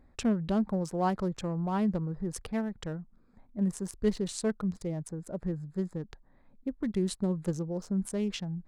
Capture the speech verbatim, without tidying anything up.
Turner Duncan was likely to remind them of his character, and the suspicious circumstances of his visit. It produced no visible sensation,